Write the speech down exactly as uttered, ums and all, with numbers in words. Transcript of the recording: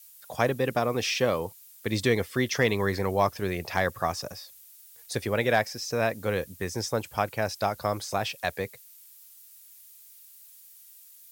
quite a bit about on the show, but he's doing a free training where he's going to walk through the entire process. So if you want to get access to that, go to businesslunchpodcast.com slash epic.